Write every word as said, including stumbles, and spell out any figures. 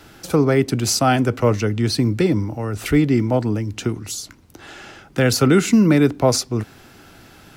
way to design the project using B I M or three D modeling tools. Their solution made it possible